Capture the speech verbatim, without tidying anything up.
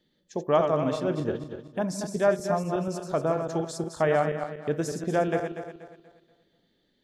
çok rahat anlaşılabilir. Yani spiral sandığınız kadar çok sık kayan ya da spiralle